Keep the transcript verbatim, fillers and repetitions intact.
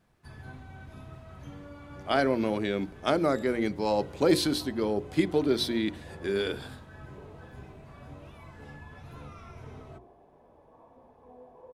I don't know him. I'm not getting involved. Places to go, people to see. Ugh.